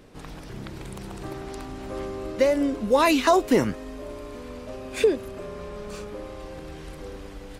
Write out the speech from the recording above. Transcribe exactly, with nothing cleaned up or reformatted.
Then why help him?